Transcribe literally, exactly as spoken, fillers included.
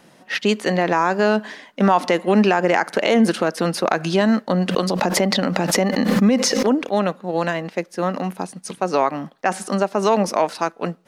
stets in der Lage, immer auf der Grundlage der aktuellen Situation zu agieren und unsere Patientinnen und Patienten mit und ohne Corona-Infektion umfassend zu versorgen. Das ist unser Versorgungsauftrag und